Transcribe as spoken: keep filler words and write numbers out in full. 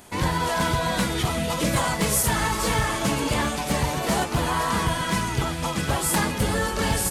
Kita bisa jadi yang terdepan.